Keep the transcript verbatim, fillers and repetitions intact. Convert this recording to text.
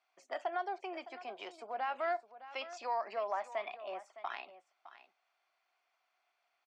That's another thing that you can do. So whatever fits your, your lesson is fine.